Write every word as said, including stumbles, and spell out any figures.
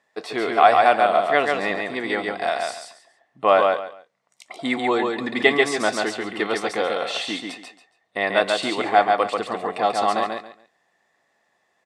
the two, I had, uh, I forgot his name, I think he gave him an S, but he would, in the beginning of the semester, he would give us like a sheet, and that sheet would have a bunch of different workouts on it.